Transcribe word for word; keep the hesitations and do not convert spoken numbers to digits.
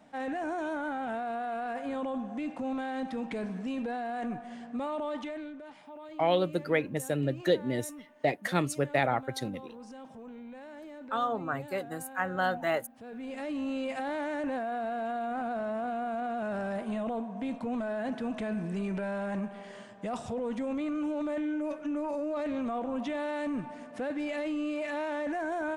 All of the greatness and the goodness that comes with that opportunity. Oh my goodness, I love that. يخرج منهما اللؤلؤ والمرجان فبأي آلاء